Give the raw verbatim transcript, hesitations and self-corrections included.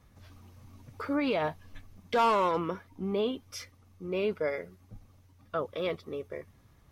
Korea: Dom Nate Neighbor. Oh, and Neighbor.